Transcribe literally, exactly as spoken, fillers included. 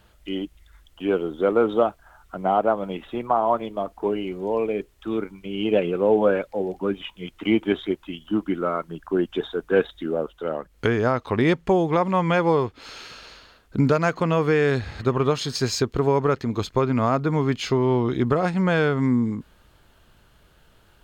i Đero Zeleza, a naravno i svima onima koji vole turnire, jer ovo je ovogodišnji trideseti jubilarni koji će se desiti u Australiji. E, jako lijepo, uglavnom evo da nakon ove dobrodošlice se prvo obratim gospodinu Ademoviću. Ibrahime,